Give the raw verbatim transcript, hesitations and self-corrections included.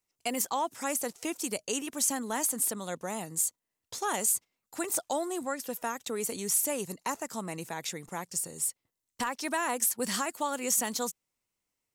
And is all priced at fifty to eighty percent less than similar brands. Plus, Quince only works with factories that use safe and ethical manufacturing practices. Pack your bags with high-quality essentials